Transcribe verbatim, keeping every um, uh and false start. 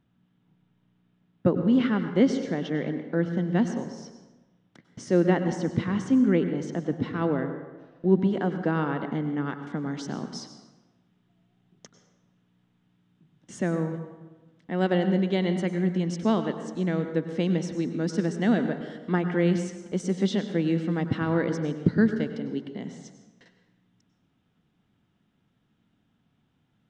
But we have this treasure in earthen vessels, so that the surpassing greatness of the power will be of God and not from ourselves. So I love it. And then again in Second Corinthians twelve, it's, you know, the famous, we most of us know it, but my grace is sufficient for you, for my power is made perfect in weakness.